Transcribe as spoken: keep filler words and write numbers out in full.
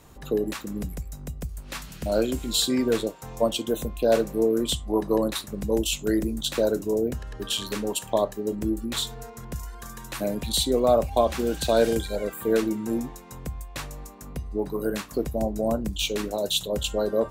Cody community. Now, as you can see, there's a bunch of different categories. We'll go into the most ratings category, which is the most popular movies. And you can see a lot of popular titles that are fairly new. We'll go ahead and click on one and show you how it starts right up.